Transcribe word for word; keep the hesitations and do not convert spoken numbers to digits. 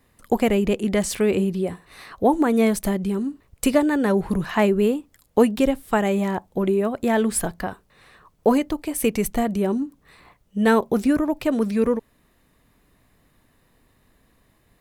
ugereire industrial area. Wauma Nyayo Stadium, tigana na Uhuru Highway, uingire bara ya urio ya Lusaka. Uhituke City Stadium na uthiururuke muthiururu